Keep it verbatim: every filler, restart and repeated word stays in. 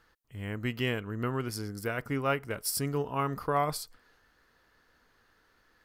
and begin. Remember, this is exactly like that single arm cross.